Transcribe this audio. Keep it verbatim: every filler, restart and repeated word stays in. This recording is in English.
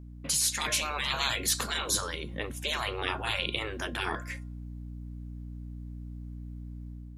stretching my legs clumsily and feeling my way in the dark.